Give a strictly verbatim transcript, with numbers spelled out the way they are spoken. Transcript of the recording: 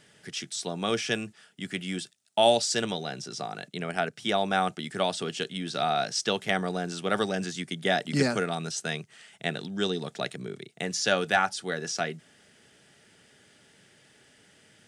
You could shoot slow motion. You could use all cinema lenses on it. You know, it had a P L mount, but you could also use uh, still camera lenses, whatever lenses you could get, you could yeah. put it on this thing, and it really looked like a movie. And so that's where this idea